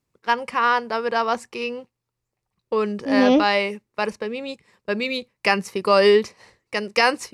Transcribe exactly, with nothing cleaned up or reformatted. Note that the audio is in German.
rankam, damit da was ging. Und äh, mhm. bei, war das bei Mimi? Bei Mimi ganz viel Gold. Ganz, ganz